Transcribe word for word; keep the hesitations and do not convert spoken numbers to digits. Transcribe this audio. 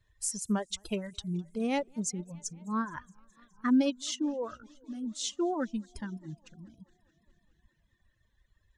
as much care to me dead as he was alive. I made sure, made sure he'd come after me.